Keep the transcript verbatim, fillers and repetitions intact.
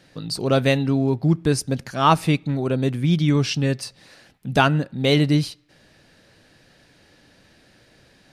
Oder wenn du gut bist mit Grafiken oder mit Videoschnitt, dann melde dich.